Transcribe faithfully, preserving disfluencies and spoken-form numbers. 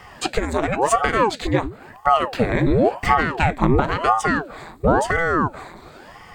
지키는 사람이 무슨 말을 지키냐? 이렇게 강하게 반발하면서 모두